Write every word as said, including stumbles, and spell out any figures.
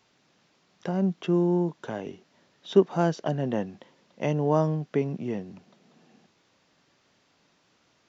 Tan Choo Kai Subhas Anandan and Hwang Peng Yuan